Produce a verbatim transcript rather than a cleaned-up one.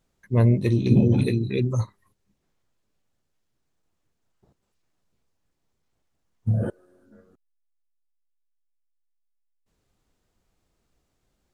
من ال ال ال ال